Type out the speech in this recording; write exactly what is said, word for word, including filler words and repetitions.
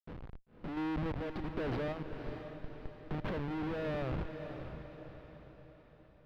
E no voto de pesar, a família